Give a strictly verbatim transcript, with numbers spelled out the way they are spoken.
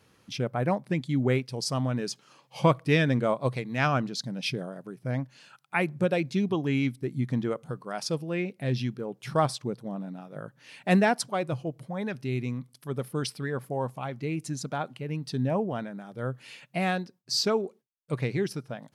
I don't think you wait till someone is hooked in and go, okay, now I'm just going to share everything. I, but I do believe that you can do it progressively as you build trust with one another. And that's why the whole point of dating for the first three or four or five dates is about getting to know one another. And so, okay, here's the thing.